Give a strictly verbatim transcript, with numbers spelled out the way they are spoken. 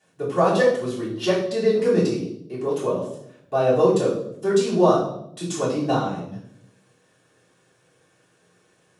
The project was rejected in committee, April twelfth, by a vote of thirty-one to twenty-nine.